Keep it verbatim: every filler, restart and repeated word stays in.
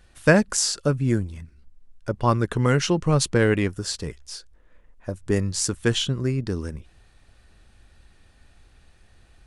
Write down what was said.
Facts of union upon the commercial prosperity of the states have been sufficiently delineated.